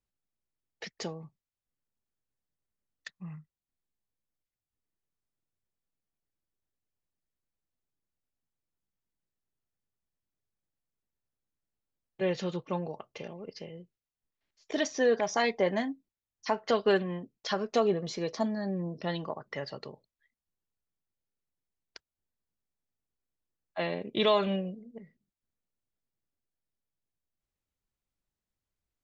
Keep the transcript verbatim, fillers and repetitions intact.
그쵸. 음. 네, 저도 그런 것 같아요. 이제 스트레스가 쌓일 때는 자극적인, 자극적인 음식을 찾는 편인 것 같아요, 저도. 네, 이런,